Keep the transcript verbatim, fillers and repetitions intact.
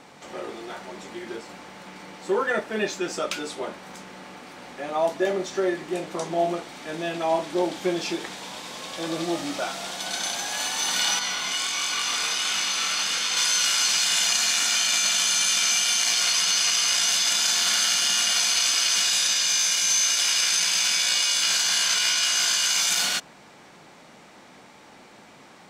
better than that one to do this. So we're going to finish this up this way. And I'll demonstrate it again for a moment, and then I'll go finish it, and then we'll be back.